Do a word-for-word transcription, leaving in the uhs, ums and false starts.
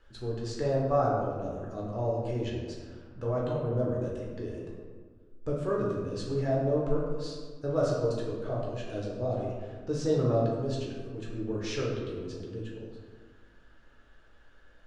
swore to stand by one another on all occasions, though I don't remember that they did. But further than this we had no purpose, unless it was to accomplish, as a body, the same amount of mischief which we were sure to do as individuals.